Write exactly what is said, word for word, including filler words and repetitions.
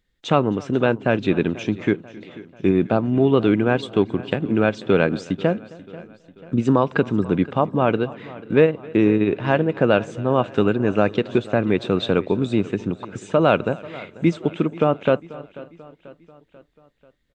Çalmamasını ben tercih ederim. Çünkü e, ben Muğla'da üniversite okurken, üniversite öğrencisiyken bizim alt katımızda bir pub vardı ve e, her ne kadar sınav haftaları nezaket göstermeye çalışarak o müziğin sesini kıssalar da biz oturup rahat rahat